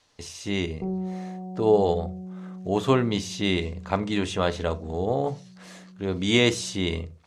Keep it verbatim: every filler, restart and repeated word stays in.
씨, 또 오솔미 씨 감기 조심하시라고. 그리고 미애 씨,